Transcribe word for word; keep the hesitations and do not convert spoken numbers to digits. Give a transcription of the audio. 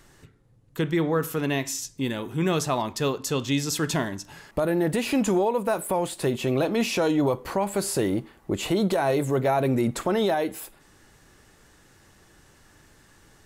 Could be a word for the next, you know, who knows how long, till, till Jesus returns. But in addition to all of that false teaching, let me show you a prophecy which he gave regarding the twenty-eighth